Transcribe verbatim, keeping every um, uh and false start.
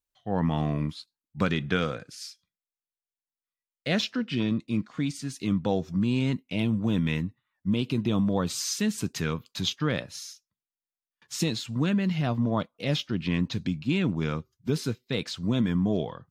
hormones, but it does. Estrogen increases in both men and women, making them more sensitive to stress. Since women have more estrogen to begin with, this affects women more.